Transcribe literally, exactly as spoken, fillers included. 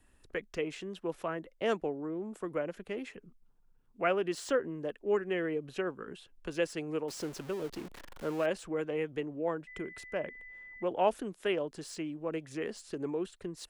expectations will find ample room for gratification. While it is certain that ordinary observers, possessing little sensibility, unless where they have been warned to expect, will often fail to see what exists in the most conspicuous